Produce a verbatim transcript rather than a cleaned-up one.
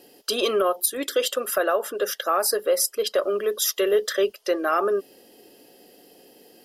Die in Nord-Süd-Richtung verlaufende Straße westlich der Unglücksstelle trägt den Namen